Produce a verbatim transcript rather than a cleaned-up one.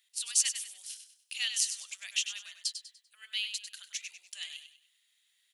So I set forth, careless in what direction I went, and remained in the country all day.